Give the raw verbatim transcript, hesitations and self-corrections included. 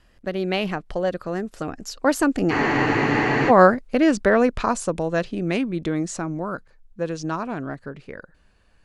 but he may have political influence or something else. Or it is barely possible that he may be doing some work that is not on record here.